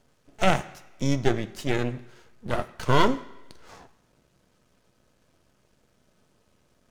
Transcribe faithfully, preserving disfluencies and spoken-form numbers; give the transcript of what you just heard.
at e w t n dot com.